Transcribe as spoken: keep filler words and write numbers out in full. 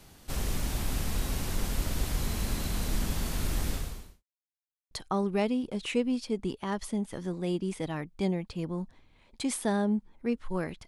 Already attributed the absence of the ladies at our dinner table to some report